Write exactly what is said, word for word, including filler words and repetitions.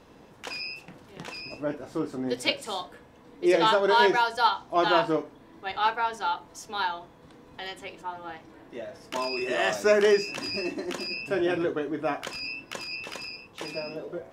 Yeah. I've read, I saw this on the The internet. TikTok. It's yeah, like is that what it eyebrows is? up. Eyebrows no. up. Wait, eyebrows up, smile, and then take your smile away. Yeah, smile with your eyes. Yes, there it is. Turn your head a little bit with that. Chin down a little bit.